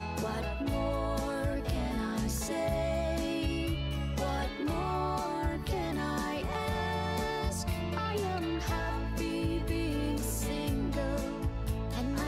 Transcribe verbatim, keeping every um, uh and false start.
What more can I say? What more can I ask? I am happy being single, and